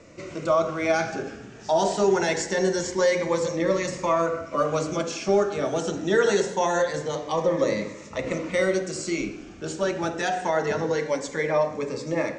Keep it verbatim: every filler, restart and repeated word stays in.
The dog reacted. Also, when I extended this leg, it wasn't nearly as far, or it was much short, you know, it wasn't nearly as far as the other leg. I compared it to see. This leg went that far, the other leg went straight out with his neck.